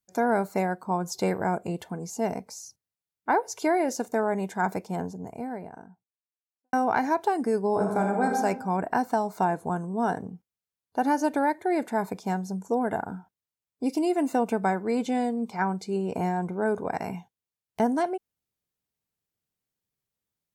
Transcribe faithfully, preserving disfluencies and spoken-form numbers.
thoroughfare called State Route eight twenty-six. I was curious if there were any traffic cams in the area. So I hopped on Google and found a website called F L five one one that has a directory of traffic cams in Florida. You can even filter by region, county, and roadway. And let me